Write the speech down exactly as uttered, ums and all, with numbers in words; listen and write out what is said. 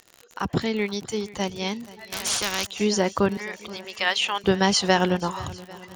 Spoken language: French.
Après l'unité italienne, Syracuse a connu une émigration de masse vers le nord.